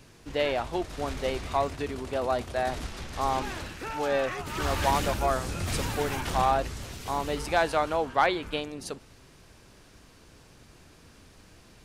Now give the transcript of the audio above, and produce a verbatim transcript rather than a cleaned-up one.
day, I hope one day Call of Duty will get like that, um, with, you know, Bondahar supporting C O D. Um, as you guys all know, Riot Gaming supports